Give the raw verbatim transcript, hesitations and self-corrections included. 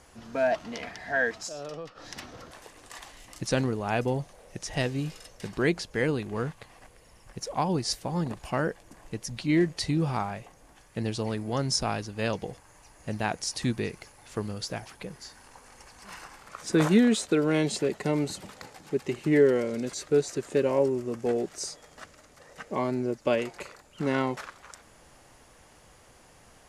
butt and it hurts. Oh. It's unreliable, it's heavy, the brakes barely work, it's always falling apart, it's geared too high, and there's only one size available, and that's too big for most Africans. So here's the wrench that comes with the Hero, and it's supposed to fit all of the bolts on the bike. Now,